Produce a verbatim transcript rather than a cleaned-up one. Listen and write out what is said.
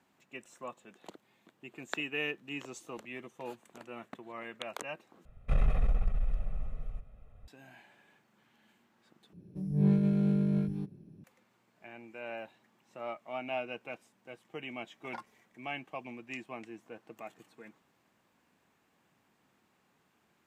to get slotted. You can see there, these are still beautiful. I don't have to worry about that. So, and uh, so I know that that's that's pretty much good. The main problem with these ones is that the buckets went.